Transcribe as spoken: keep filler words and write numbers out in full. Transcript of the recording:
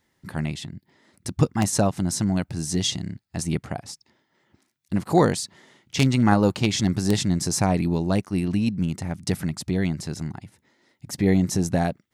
incarnation, to put myself in a similar position as the oppressed. And of course, changing my location and position in society will likely lead me to have different experiences in life, experiences that